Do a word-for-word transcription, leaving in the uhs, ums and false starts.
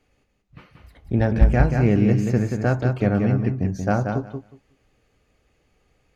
In altri casi è l'essere stato chiaramente pensato